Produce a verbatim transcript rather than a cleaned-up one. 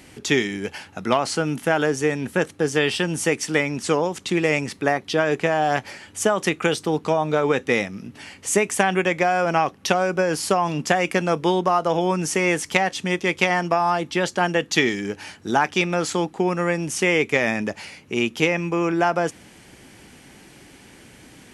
Two. Blossom Fellas in fifth position, six lengths off. Two lengths Black Joker. Celtic Crystal Congo with them. six hundred to go, and October's Song taken the bull by the horn says Catch Me If You Can by just under two. Lucky Missile Corner in second. Ikembu Laba